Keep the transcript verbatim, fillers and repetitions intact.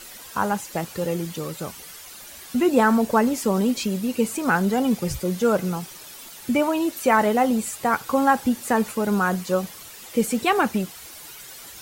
all'aspetto religioso. Vediamo quali sono i cibi che si mangiano in questo giorno. Devo iniziare la lista con la pizza al formaggio, che si chiama pizza